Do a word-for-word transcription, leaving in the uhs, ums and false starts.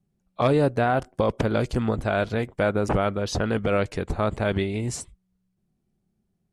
آیا درد با پلاک متحرک بعد از برداشتن براکتها طبیعی است؟